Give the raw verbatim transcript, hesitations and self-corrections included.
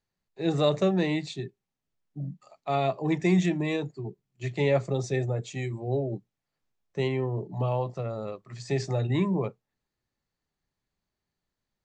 exatamente. A, o entendimento de quem é francês nativo ou tem um- uma alta proficiência na língua